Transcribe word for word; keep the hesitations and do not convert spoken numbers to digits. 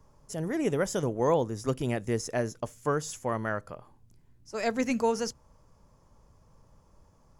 And really, the rest of the world is looking at this as a first for America. So everything goes as